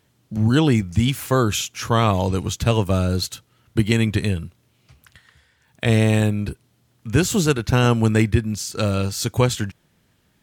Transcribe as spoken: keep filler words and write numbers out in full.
really the first trial that was televised beginning to end. And this was at a time when they didn't uh, sequester